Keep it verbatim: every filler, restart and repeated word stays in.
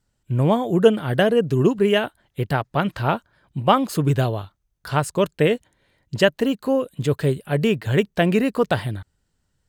ᱱᱚᱶᱟ ᱩᱰᱟᱹᱱ ᱟᱰᱟ ᱨᱮ ᱫᱩᱲᱩᱵ ᱨᱮᱭᱟᱜ ᱮᱴᱟᱜ ᱯᱟᱱᱛᱷᱟ ᱵᱟᱝ ᱥᱩᱵᱤᱫᱷᱟᱣᱟ, ᱠᱷᱟᱥ ᱠᱚᱨᱛᱮ ᱡᱟᱛᱛᱨᱤ ᱠᱚ ᱡᱚᱠᱷᱮᱡ ᱟᱹᱰᱤ ᱜᱷᱟᱹᱲᱤᱡ ᱛᱟᱸᱜᱤ ᱨᱮ ᱠᱚ ᱛᱟᱦᱮᱱᱟ ᱾